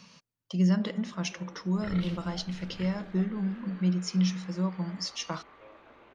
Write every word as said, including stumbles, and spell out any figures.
Die gesamte Infrastruktur in den Bereichen Verkehr, Bildung und medizinische Versorgung ist schwach.